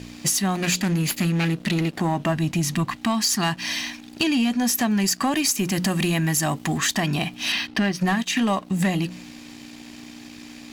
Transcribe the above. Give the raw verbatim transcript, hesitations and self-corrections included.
sve ono što niste imali priliku obaviti zbog posla ili jednostavno iskoristite to vrijeme za opuštanje. To je značilo veliko